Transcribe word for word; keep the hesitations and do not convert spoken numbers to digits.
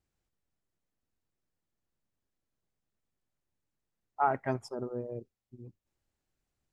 Ah, Cancerbero.